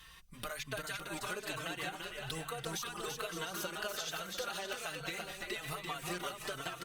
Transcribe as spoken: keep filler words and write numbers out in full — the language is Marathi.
भ्रष्टाचार उघड करणाऱ्या धोकादर्शक लोकांना सरकार शांत राहायला सांगते तेव्हा माझे रक्त